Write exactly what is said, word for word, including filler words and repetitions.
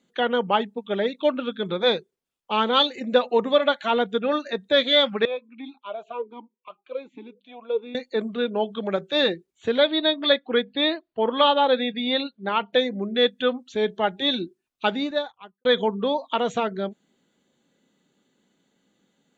வாய்ப்புகளை கொண்டிருக்கின்றது. ஆனால் இந்த ஒரு வருட காலத்தினுள் எத்தகைய விடயங்களில் அரசாங்கம் அக்கறை செலுத்தியுள்ளது என்று நோக்குமிடத்து செலவினங்களை குறைத்து பொருளாதார ரீதியில் நாட்டை முன்னேற்றும் செயற்பாட்டில் அதீத அக்கறை கொண்டு அரசாங்கம்